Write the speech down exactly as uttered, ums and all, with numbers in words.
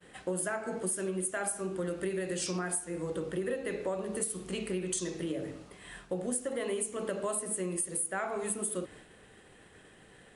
O zakupu sa Ministarstvom poljoprivrede, šumarstva i vodoprivrede podnete su tri krivične prijave. Obustavljena je isplata podsticajnih sredstava u iznosu od